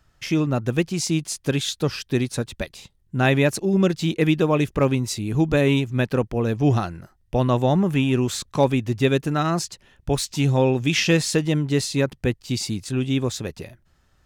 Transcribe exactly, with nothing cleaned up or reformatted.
šil na dvetisíctristoštyridsaťpäť. Najviac úmrtí evidovali v provincii Hubei v metropole Wuhan. Ponovom vírus covid devätnásť postihol vyše sedemdesiatpäť tisíc ľudí vo svete.